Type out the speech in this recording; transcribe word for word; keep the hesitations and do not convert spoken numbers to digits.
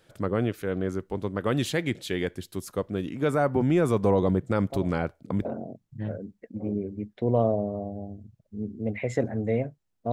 meg annyiféle nézőpontot, meg annyi segítséget is tudsz kapni, hogy igazából mi az a dolog, amit nem tudnál? Amit... دي دي بطولة من حيث الأندية